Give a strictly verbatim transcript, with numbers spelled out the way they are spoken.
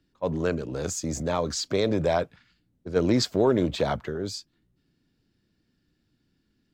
called Limitless. He's now expanded that with at least four new chapters.